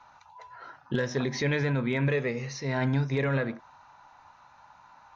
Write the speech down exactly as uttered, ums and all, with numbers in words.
Las elecciones de noviembre de ese año dieron la victoria.